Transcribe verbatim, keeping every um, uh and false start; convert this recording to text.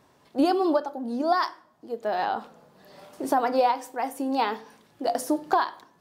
Dia membuat aku gila gitu. Sama aja ya ekspresinya, nggak suka